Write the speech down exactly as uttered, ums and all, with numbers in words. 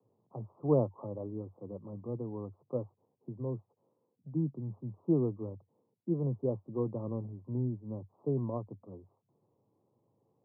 I swear, cried Alyosha, that my brother will express his most deep and sincere regret, even if he has to go down on his knees in that same marketplace.